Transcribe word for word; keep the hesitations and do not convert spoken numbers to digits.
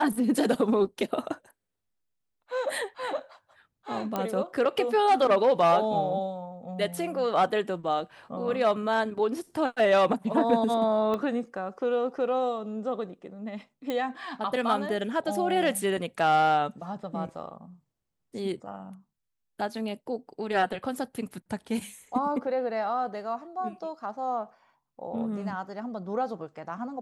아, 진짜 너무 웃겨. 어, 맞아. 그리고 그렇게 또, 표현하더라고, 어, 막. 어. 내 어, 친구 아들도 막, 우리 어, 엄마는 몬스터예요. 막 이러면서. 어, 그니까, 그런, 그런 적은 있기는 해. 그냥, 아들 아빠는, 맘들은 하도 소리를 어, 지르니까, 맞아, 음, 맞아. 이, 진짜. 나중에 꼭 우리 아들 컨설팅 부탁해. 아, 그래, 그래. 아, 내가 한번 또 가서, 어, 니네 음, 아들이 한번 놀아줘 볼게. 나 하는 거